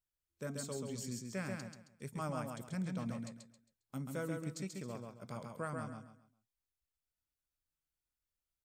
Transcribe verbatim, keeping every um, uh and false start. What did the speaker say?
Them soldiers is dead, if my life depended on it. I'm very particular about grammar.